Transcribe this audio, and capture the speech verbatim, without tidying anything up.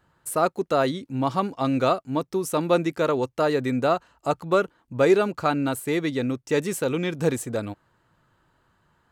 ಸಾಕುತಾಯಿ ಮಹಮ್ ಅಂಗಾ ಮತ್ತು ಸಂಬಂಧಿಕರ ಒತ್ತಾಯದಿಂದ ಅಕ್ಬರ್ ಬೈರಮ್ ಖಾನ್ ನ ಸೇವೆಯನ್ನು ತ್ಯಜಿಸಲು ನಿರ್ಧರಿಸಿದನು.